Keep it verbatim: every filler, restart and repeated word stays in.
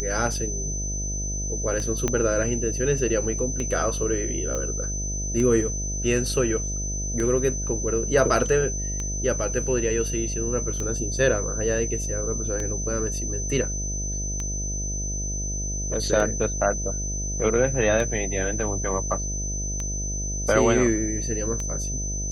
que hacen o cuáles son sus verdaderas intenciones, sería muy complicado sobrevivir, la verdad. Digo yo, pienso yo. Yo creo que concuerdo. Y aparte, y aparte podría yo seguir siendo una persona sincera, más allá de que sea una persona que no pueda decir mentiras. Exacto, exacto. Yo creo que sería definitivamente mucho más fácil. Pero sí, bueno, sería más fácil.